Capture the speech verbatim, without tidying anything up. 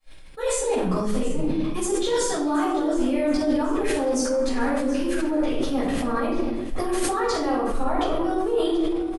Listen, Uncle Phaeton, it's just a lie to us here until yonder fellows grow tired of looking for what they can't find. Then fly an hour apart and we'll meet.